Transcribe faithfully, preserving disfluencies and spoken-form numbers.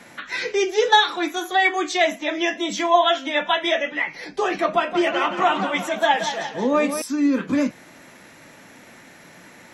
Иди нахуй со своим участием, нет ничего важнее победы, блядь! Только победа, оправдывайся дальше! Ой, цирк, блядь!